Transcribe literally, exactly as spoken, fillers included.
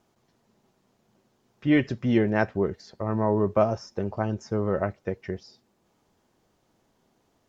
Peer-to-peer networks are more robust than client-server architectures.